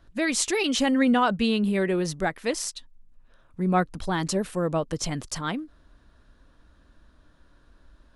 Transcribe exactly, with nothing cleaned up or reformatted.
"Very strange Henry not being here to his breakfast," remarked the planter for about the tenth time.